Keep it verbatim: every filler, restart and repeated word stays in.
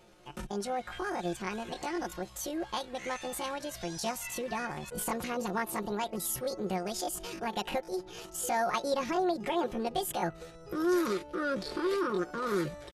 Enjoy quality time at McDonald's with two Egg McMuffin sandwiches for just two dollars. Sometimes I want something lightly sweet and delicious, like a cookie, so I eat a Honey Made Graham from Nabisco. Mmm, mmm, mmm, mmm.